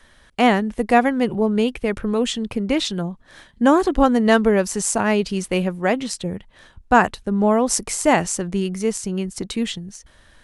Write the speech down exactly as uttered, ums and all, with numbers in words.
And the government will make their promotion conditional, not upon the number of societies they have registered, but the moral success of the existing institutions.